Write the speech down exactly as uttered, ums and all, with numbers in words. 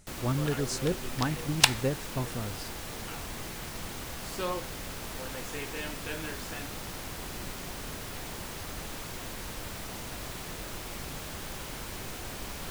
One little slip might be the death of us. So, when they say them, then they're sent.